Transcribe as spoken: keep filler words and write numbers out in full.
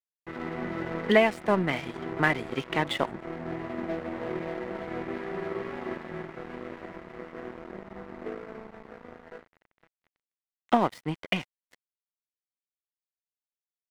Läst av mig, Marie Rickardsson. Avsnitt ett.